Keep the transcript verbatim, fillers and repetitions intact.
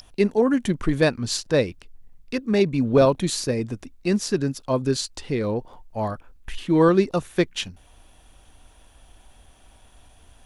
In order to prevent mistake, it may be well to say that the incidents of this tale are purely a fiction.